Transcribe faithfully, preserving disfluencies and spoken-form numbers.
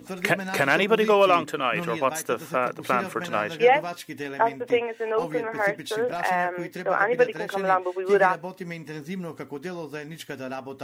Can, can anybody go along tonight, or what's the uh, the plan for tonight? Yes, that's the thing. It's an open rehearsal, um, so anybody can come along, but we would ask